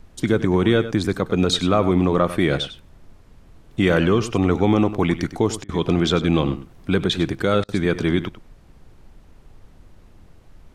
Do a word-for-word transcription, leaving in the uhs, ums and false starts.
στην κατηγορία της δεκαπεντασυλλάβου υμνογραφίας ή αλλιώς τον λεγόμενο πολιτικό στίχο των Βυζαντινών. Βλέπε σχετικά στη διατριβή του